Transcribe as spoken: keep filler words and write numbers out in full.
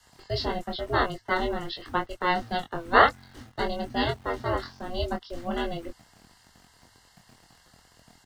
זה שאני פשוט מעמיסה ממנו שכבה טיפה יותר עבה, ואני מציירת פס אלכסוני בכיוון הנגדי.